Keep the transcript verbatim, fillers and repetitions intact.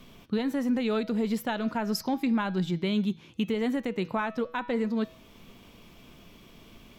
duzentos e sessenta e oito registraram casos confirmados de dengue e trezentos e setenta e quatro apresentam notícias